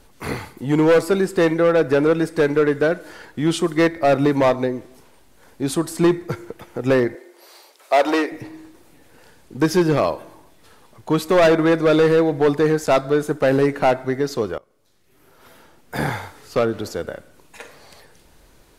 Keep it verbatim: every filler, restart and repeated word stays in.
Universally standard or generally standard is that you should get early morning, you should sleep late, early. This is how. कुछ तो आयुर्वेद वाले हैं वो बोलते हैं सात बजे से पहले ही खा पी के सो जाओ. Sorry to say that.